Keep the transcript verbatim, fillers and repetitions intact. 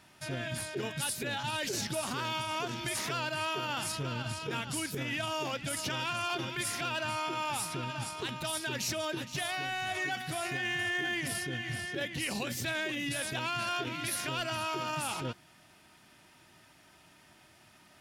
دو قطره عشق و هم میخرم، نگو زیاد و کم میخرم، حتی نشد گریه کنی بگی حسین یه دم میخرم.